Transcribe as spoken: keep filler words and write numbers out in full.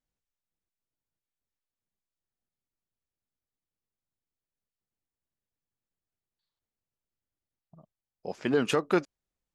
O film çok kötü.